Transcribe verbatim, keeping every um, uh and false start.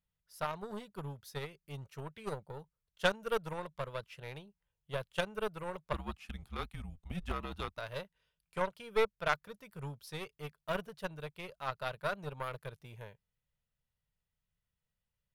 सामूहिक रूप से इन चोटियों को चंद्रद्रोण पर्वत श्रेणी या चंद्रद्रोण पर्वत श्रृंखला के रूप में जाना जाता है, क्योंकि वे प्राकृतिक रूप से एक अर्धचंद्र के आकार का निर्माण करती हैं।